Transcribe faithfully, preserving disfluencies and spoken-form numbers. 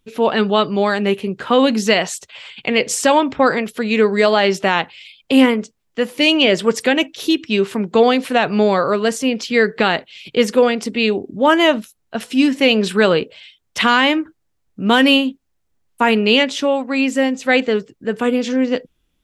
and want more, and they can coexist. And it's so important for you to realize that. And the thing is, what's going to keep you from going for that more or listening to your gut is going to be one of a few things, really. Time, money, financial reasons, right? The, the financial reason,